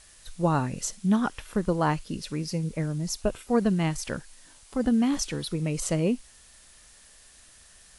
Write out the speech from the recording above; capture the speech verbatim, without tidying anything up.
Wise, not for the lackeys, resumed Aramis, but for the master. For the masters, we may say.